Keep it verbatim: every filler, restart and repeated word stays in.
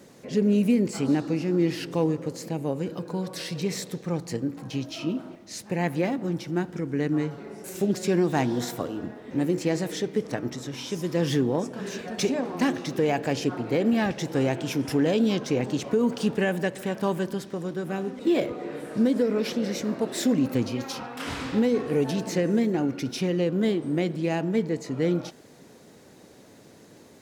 że mniej więcej na poziomie szkoły podstawowej około trzydzieści procent dzieci sprawia bądź ma problemy w funkcjonowaniu swoim. No więc ja zawsze pytam, czy coś się wydarzyło, czy, tak, czy to jakaś epidemia, czy to jakieś uczulenie, czy jakieś pyłki, prawda, kwiatowe to spowodowały. Nie, my dorośli żeśmy popsuli te dzieci. My rodzice, my nauczyciele, my media, my decydenci.